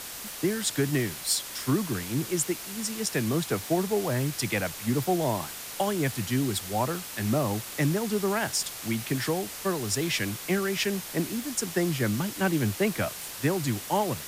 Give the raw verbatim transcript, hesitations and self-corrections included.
There's good news. TruGreen is the easiest and most affordable way to get a beautiful lawn. All you have to do is water and mow, and they'll do the rest. Weed control, fertilization, aeration, and even some things you might not even think of. They'll do all of